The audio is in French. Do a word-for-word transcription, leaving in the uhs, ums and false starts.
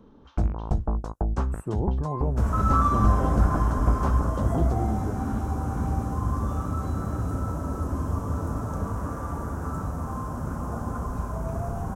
Se replongeant dans son dictionnaire, hybride.